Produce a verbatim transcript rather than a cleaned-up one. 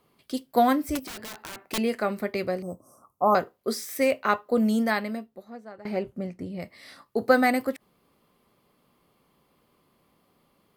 कि कौन-सी जगह आपके लिए कंफर्टेबल है और उससे आपको नींद आने में बहुत ज़्यादा हेल्प मिलती है। ऊपर मैंने कुछ